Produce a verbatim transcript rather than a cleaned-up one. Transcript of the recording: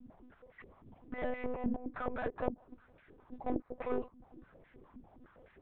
Come back up.